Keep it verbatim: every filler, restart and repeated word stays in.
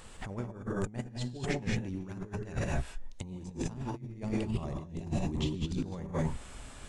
However, the man is fortunately rather deaf, and he is entirely preoccupied in that which he was doing.